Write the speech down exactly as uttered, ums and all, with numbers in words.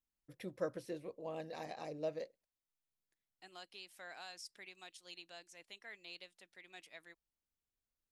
two purposes with one. I, I love it. And lucky for us, pretty much ladybugs, I think, are native to pretty much every